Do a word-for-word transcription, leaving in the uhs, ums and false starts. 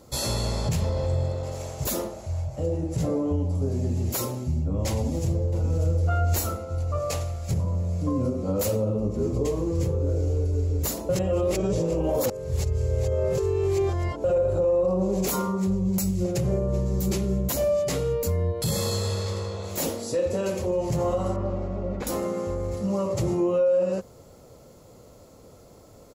est entrée dans mon cœur une part de bonheur que moi t'accorde. C'était pour moi, moi pour elle.